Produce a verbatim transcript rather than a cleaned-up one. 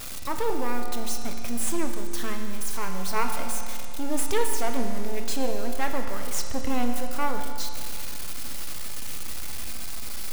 Although Walter spent considerable time in his father's office, he was still studying under a tutor with other boys, preparing for college.